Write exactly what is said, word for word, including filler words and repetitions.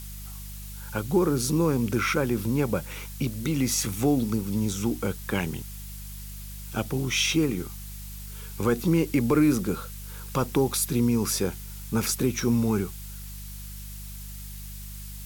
А горы зноем дышали в небо, и бились волны внизу о камень. А по ущелью, во тьме и брызгах, поток стремился навстречу морю.